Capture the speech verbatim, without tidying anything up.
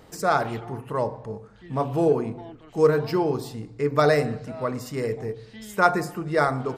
necessarie purtroppo, ma voi, coraggiosi e valenti quali siete, state studiando